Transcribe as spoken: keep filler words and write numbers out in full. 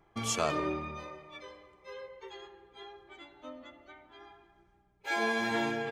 Charlie.